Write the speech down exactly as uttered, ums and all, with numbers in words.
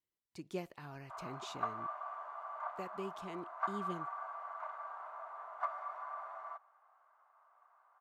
to get our attention, that they can even